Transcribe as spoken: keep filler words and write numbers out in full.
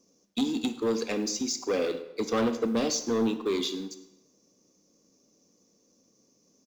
E equals mc squared is one of the best known equations